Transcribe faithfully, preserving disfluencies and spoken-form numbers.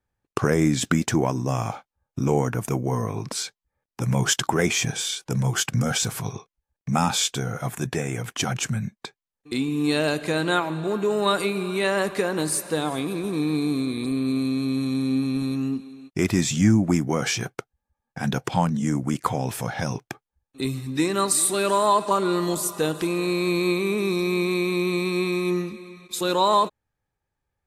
Praise be to Allah, Lord of the worlds, the most gracious, the most merciful, Master of the Day of Judgment. إِيَّاكَ نَعْبُدُ وَإِيَّاكَ نَسْتَعِينُ. It is you we worship, and upon you we call for help. اهدنا الصراط المستقيم صراط